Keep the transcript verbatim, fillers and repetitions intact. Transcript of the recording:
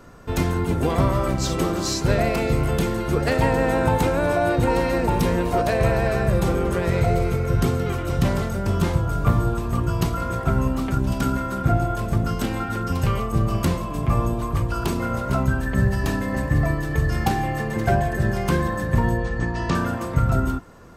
Once was slain, forever live and forever reign.